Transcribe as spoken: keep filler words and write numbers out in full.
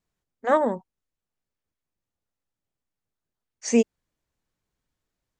No, sí,